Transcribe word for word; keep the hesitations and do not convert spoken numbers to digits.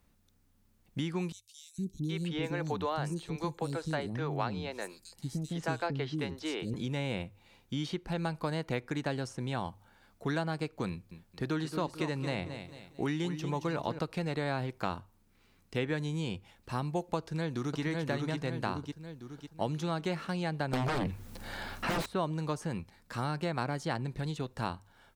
미공개 비행을 보도한 중국 포털사이트 왕이에는 기사가 게시된 지 이내에 이십팔만 건의 댓글이 달렸으며 곤란하겠군, 되돌릴 수 없게 됐네, 올린 주먹을 어떻게 내려야 할까, 대변인이 반복 버튼을 누르기를 기다리면 된다, 엄중하게 항의한다는 건 할 수 없는 것은 강하게 말하지 않는 편이 좋다,